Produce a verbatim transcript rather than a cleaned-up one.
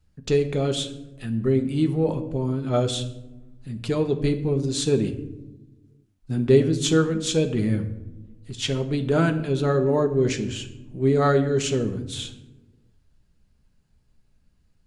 take us and bring evil upon us and kill the people of the city." Then David's servant said to him, "It shall be done as our Lord wishes. We are your servants."